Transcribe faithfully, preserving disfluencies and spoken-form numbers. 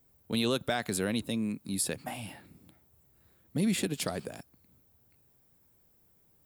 When you look back, is there anything you say, man, maybe should have tried that?